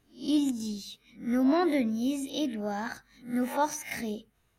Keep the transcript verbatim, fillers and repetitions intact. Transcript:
Il dit, nos monts Denise, Édouard, nos forces créent.